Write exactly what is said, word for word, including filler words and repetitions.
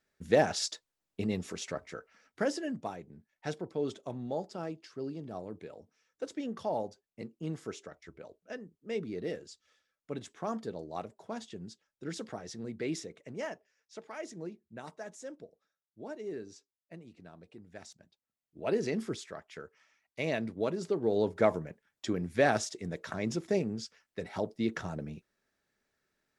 invest in infrastructure. President Biden has proposed a multi-trillion dollar bill that's being called an infrastructure bill, and maybe it is, but it's prompted a lot of questions that are surprisingly basic and yet surprisingly not that simple. What is an economic investment? What is infrastructure? And what is the role of government to invest in the kinds of things that help the economy?